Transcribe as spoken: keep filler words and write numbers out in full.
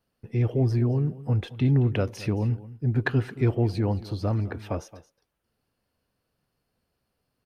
Erosion und Denudation im Begriff Erosion zusammengefasst.